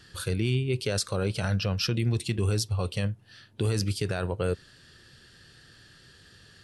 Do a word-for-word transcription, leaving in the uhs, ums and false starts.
خیلی یکی از کارهایی که انجام شد این بود که دو حزب حاکم، دو حزبی که در واقع